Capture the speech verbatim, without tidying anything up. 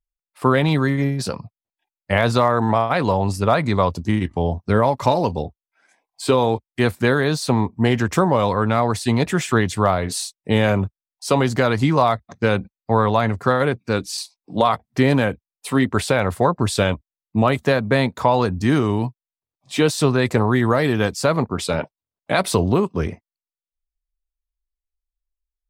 for any reason, as are my loans that I give out to people. They're all callable. So if there is some major turmoil, or now we're seeing interest rates rise and somebody's got a H E L O C that, or a line of credit that's locked in at three percent or four percent, might that bank call it due just so they can rewrite it at seven percent? Absolutely.